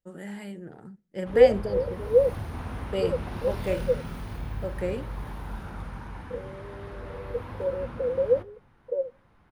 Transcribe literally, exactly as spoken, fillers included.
Ay, no. Es B entonces. B. Ok. Ok.